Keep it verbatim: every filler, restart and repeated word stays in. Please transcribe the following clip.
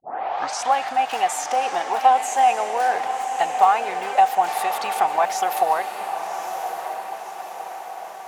It's like making a statement without saying a word. And buying your new F one fifty from Wexler Ford?